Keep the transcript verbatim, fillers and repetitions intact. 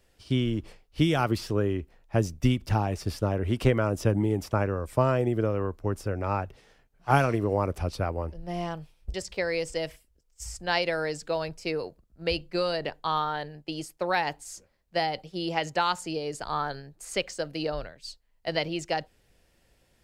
he he obviously has deep ties to Snyder. He came out and said, me and Snyder are fine, even though there were reports they're not. I don't even want to touch that one. Man, just curious if Snyder is going to make good on these threats that he has dossiers on six of the owners and that he's got